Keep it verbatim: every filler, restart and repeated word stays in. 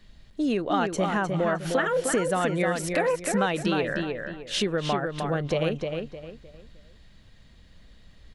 You ought you to ought have to more have flounces, flounces on your on skirts, skirts my, dear, my dear, she remarked, she remarked one day. One day.